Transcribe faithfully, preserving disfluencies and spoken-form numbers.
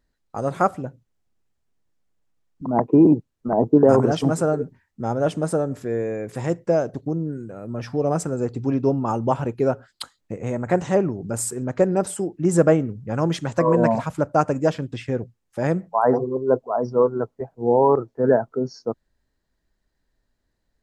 على الحفله. ما اكيد، ما اكيد ما قوي، بس عملهاش ممكن مثلا تبقى- ما عملهاش مثلا في في حته تكون مشهوره مثلا زي تيفولي دوم على البحر كده. هي هي مكان حلو، بس المكان نفسه ليه زباينه، يعني هو مش محتاج منك اه. الحفله بتاعتك دي عشان تشهره، فاهم؟ وعايز اقول لك وعايز اقول لك في حوار طلع قصه